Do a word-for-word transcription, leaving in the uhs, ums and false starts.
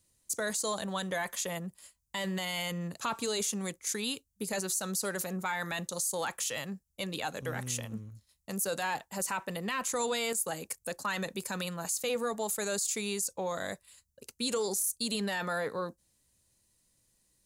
dispersal in one direction and then population retreat because of some sort of environmental selection in the other direction. Mm. And so that has happened in natural ways, like the climate becoming less favorable for those trees, or like beetles eating them, or, or